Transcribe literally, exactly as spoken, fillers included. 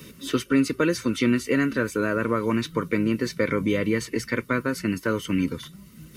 Sus principales funciones eran trasladar vagones por pendientes ferroviarias escarpadas en Estados Unidos.